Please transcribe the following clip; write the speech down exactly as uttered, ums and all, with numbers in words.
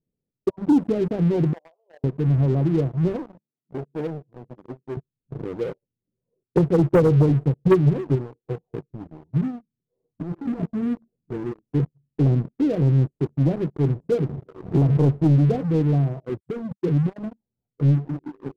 conduce a esa normalidad que nos hablaría, ¿no? Después de revés. Esa hiperbolización, ¿no? De los objetivos, ¿no? Y aquí se plantea la necesidad de conocer la profundidad de la esencia humana